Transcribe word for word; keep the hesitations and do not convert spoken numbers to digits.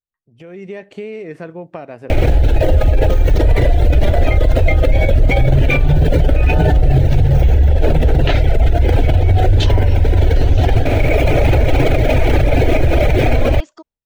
Yo diría que es algo para hacer. No es